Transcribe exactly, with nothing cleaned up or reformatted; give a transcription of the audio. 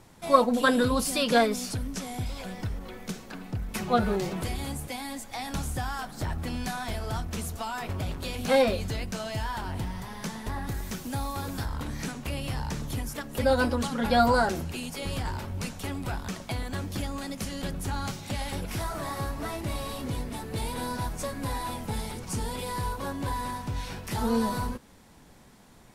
Aku, aku bukan delusi guys. Waduh. Hey. Kita akan terus berjalan. Oh.